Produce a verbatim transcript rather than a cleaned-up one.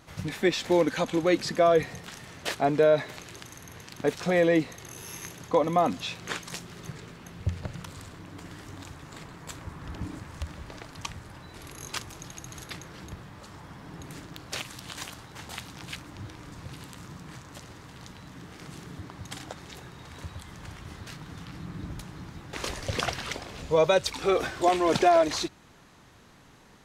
The fish spawned a couple of weeks ago, and uh, they've clearly gotten a munch. Well, I've had to put one rod down. It's just